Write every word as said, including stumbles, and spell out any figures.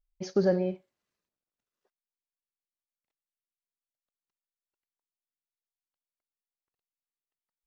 Scusami.